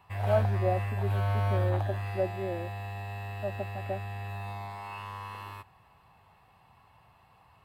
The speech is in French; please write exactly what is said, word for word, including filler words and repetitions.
Là, je vais appuyer des trucs, euh, comme tu l'as dit, euh, dans certains cas.